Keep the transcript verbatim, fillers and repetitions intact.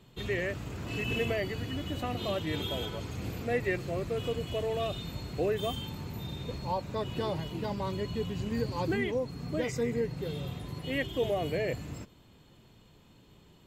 ले इतनी महंगी बिजली किसान कहाँ झेल पाऊंगा, नहीं झेल पाऊंगा तो तो करोड़ा होएगा। तो आपका क्या है, क्या मांगे कि बिजली आधी हो या सही रेट किया जाए? एक तो मांग है